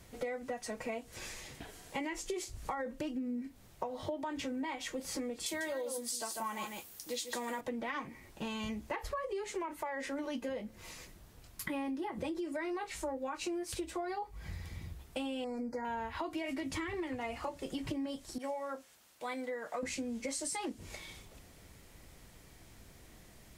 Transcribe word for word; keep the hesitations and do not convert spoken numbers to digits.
there, but that's okay. And that's just our big, a whole bunch of mesh with some materials and stuff on it, just going up and down. And that's why the Ocean Modifier is really good. And yeah, thank you very much for watching this tutorial. And uh, hope you had a good time, and I hope that you can make your Blender Ocean just the same.